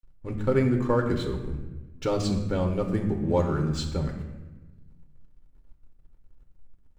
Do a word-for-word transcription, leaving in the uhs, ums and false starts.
On cutting the carcass open, Johnson found nothing but water in the stomach.